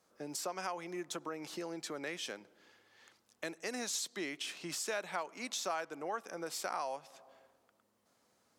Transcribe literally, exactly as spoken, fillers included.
and somehow he needed to bring healing to a nation. And in his speech, he said how each side, the north and the south,